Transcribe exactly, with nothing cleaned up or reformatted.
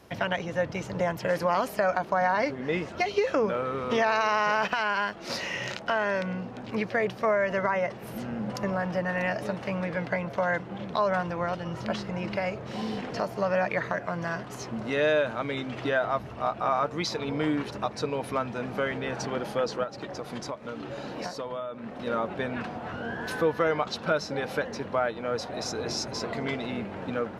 I found out he's a decent dancer as well, so F Y I. Me? Yeah, you. No. Yeah. um, you prayed for the riots mm. in London, and I know that's something we've been praying for all around the world, and especially in the U K. Tell us a little bit about your heart on that. Yeah, I mean, yeah, I've, I, I'd recently moved up to North London, very near to where the first riots kicked off in Tottenham. Yeah. So, um, you know, I've been, feel very much personally affected by it. You know, it's, it's, it's, it's a community, you know,